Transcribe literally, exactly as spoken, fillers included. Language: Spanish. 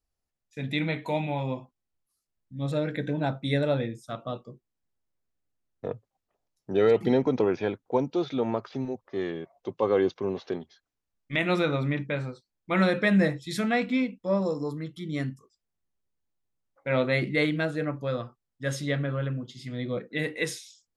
sentirme cómodo, no saber que tengo una piedra de zapato. Ah, ya ver, opinión controversial. ¿Cuánto es lo máximo que tú pagarías por unos tenis? Menos de dos mil pesos. Bueno, depende. Si son Nike, puedo dos mil quinientos. Pero de, de ahí más yo no puedo. Ya sí, ya me duele muchísimo. Digo, e- es,